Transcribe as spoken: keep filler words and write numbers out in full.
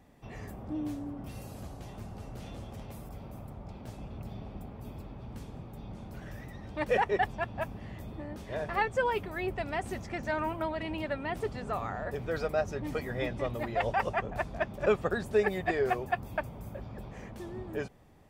I have to like read the message because I don't know what any of the messages are. If there's a message, put your hands on the wheel. The first thing you do is